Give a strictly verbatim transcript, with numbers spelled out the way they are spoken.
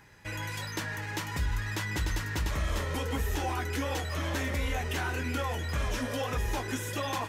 But before I go, baby, I gotta know, you wanna fuck a star?